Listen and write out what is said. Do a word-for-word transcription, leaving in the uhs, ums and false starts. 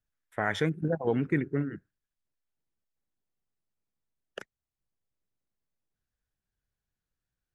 فعشان كده هو ممكن يكون.